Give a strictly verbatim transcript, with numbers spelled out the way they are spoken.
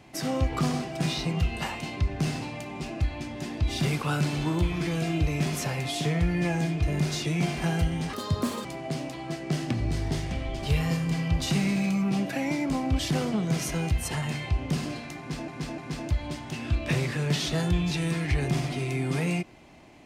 错过的醒来，习惯无人理睬释然的期盼，眼睛被蒙上了色彩，配合善解人意。